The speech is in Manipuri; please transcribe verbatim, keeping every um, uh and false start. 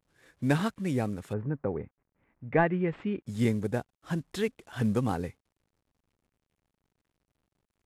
ꯅꯍꯥꯛꯅ ꯌꯥꯝꯅ ꯐꯖꯅ ꯇꯧꯋꯦ꯫ ꯒꯥꯔꯤ ꯑꯁꯤ ꯌꯦꯡꯕꯗ ꯍꯟꯇ꯭ꯔꯤꯛ-ꯍꯟꯕ ꯃꯥꯜꯂꯦ!